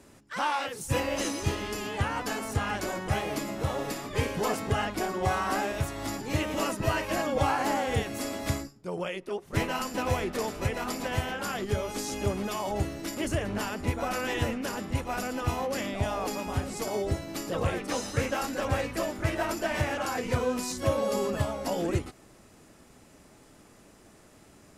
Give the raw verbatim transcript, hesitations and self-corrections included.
I've seen the other side of rainbow. It was black and white. It was black and white. The way to freedom, the way to freedom that I used to know is in a deeper, in a deeper knowing of my soul. The way to freedom, the way to freedom that I used to know.